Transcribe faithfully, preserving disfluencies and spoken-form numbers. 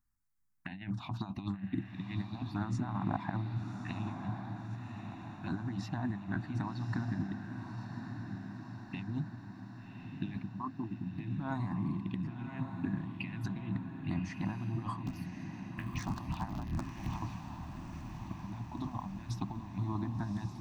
يعني هي بتحافظ على التوازن البيئي، هي اللي بتتوزع على حيوانات تقل منها، فده بيساعد إن يبقى في توازن كده في البيئة، فاهمني؟ لكن برضه بتبقى يعني الكائنات كائنات ذكية، يعني مش كائنات غريبة خالص، مش تعتبر حيوانات، فعندها قدرة عندها استقامة رهيبة جدا إنها